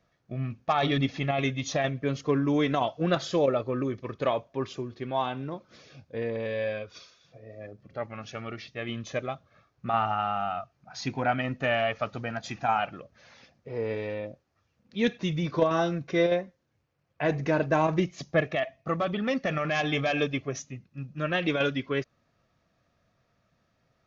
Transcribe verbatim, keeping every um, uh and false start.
un paio di finali di Champions con lui, no, una sola con lui purtroppo il suo ultimo anno, eh, eh, purtroppo non siamo riusciti a vincerla, ma, ma sicuramente hai fatto bene a citarlo. Eh, io ti dico anche Edgar Davids perché probabilmente non è a livello di questi, non è a livello di questi